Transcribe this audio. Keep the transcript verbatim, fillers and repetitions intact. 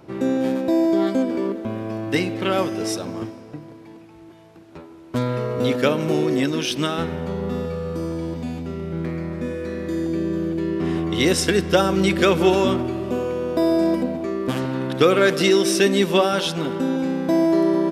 Да и правда сама никому не нужна. Если там никого, кто родился, неважно,